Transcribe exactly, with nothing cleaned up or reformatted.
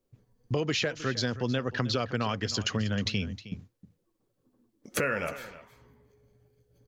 Bo Bichette, for example, never comes up in August of twenty nineteen. Fair enough.